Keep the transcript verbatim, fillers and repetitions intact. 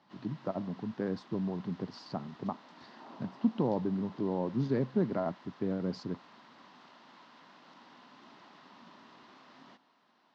utilizzarlo in un contesto molto interessante. Ma innanzitutto benvenuto Giuseppe, grazie per essere